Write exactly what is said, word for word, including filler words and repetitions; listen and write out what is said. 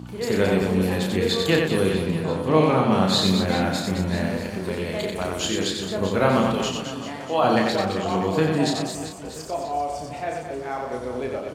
Στη ραδιοφωνία ες μπι ες και το ελληνικό πρόγραμμα. Σήμερα στην επιμέλεια και παρουσίαση του προγράμματος ο Αλέξανδρος Λογοθέτης.